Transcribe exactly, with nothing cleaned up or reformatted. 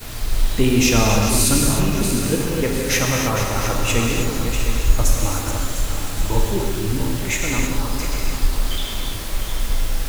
तेषां सङ्गीतनृत्यक्षमतायाः विषये अस्माकं बहु अन्वेषणं